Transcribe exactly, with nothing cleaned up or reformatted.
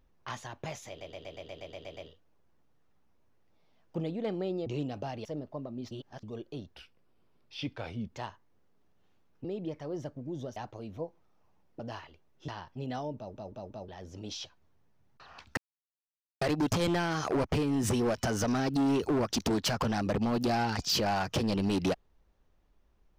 asapese. Kuna yule mwenye ndio inabari aseme kwamba Messi has goal eight. Shika hita. Maybe ataweza kuguzwa hapo hivyo. Badali. Ha, ninaomba uba uba uba lazimisha. Karibu tena wapenzi watazamaji wa kituo chako nambari moja cha Kenyan Media.